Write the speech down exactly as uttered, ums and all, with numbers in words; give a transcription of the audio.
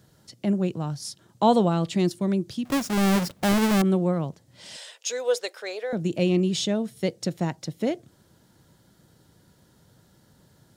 and weight loss, all the while transforming people's lives all around the world. Drew was the creator of the A and E show Fit to Fat to Fit,